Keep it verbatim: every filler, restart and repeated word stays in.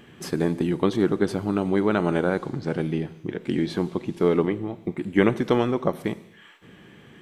Excelente, yo considero que esa es una muy buena manera de comenzar el día. Mira que yo hice un poquito de lo mismo, aunque yo no estoy tomando café,